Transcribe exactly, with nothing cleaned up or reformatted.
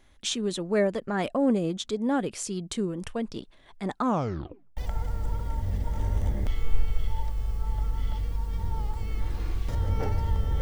She was aware that my own age did not exceed two and twenty, and I...